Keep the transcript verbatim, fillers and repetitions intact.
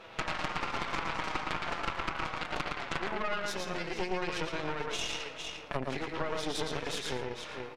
Who learns in the English language and few places in history